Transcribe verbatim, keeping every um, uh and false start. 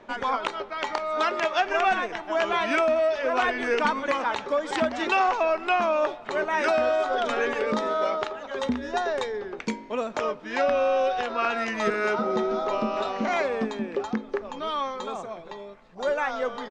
When everybody will like you, no, no, will like you. Hey, no, no, will like you.